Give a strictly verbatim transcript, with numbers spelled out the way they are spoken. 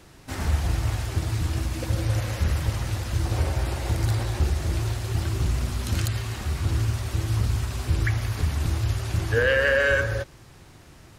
Dead.